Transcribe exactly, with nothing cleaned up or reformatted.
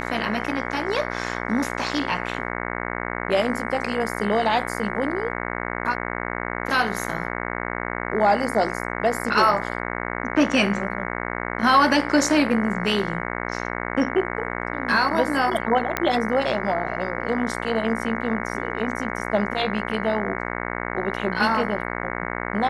في الاماكن التانية مستحيل اكله. يعني انت بتاكلي بس اللي هو العدس البني صلصة وعليه صلصه بس كده؟ اه بس كده، هو ده الكشري بالنسبة لي. اه بس والله. هو الاكل اذواق، ما ايه المشكله؟ انت يمكن بت... انت بتستمتعي بيه كده و... وبتحبيه اه كده. لا